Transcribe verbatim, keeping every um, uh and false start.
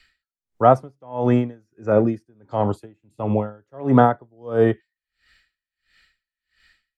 Rasmus Dahlin is, is at least in the conversation somewhere. Charlie McAvoy,